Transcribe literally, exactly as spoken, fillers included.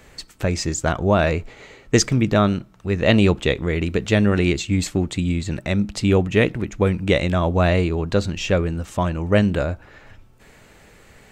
faces that way. This can be done with any object really, but generally it's useful to use an empty object which won't get in our way or doesn't show in the final render.